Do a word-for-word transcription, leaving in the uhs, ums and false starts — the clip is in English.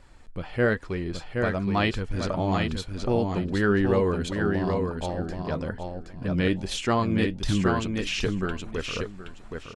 But Heracles, Heracles, by the might of his arms, pulled the weary rowers, weary rowers all together, and made the strong made timbers of the ship quiver.